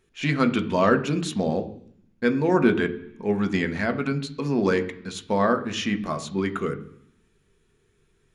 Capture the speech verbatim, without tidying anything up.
She hunted large and small, and lorded it over the inhabitants of the lake as far as she possibly could.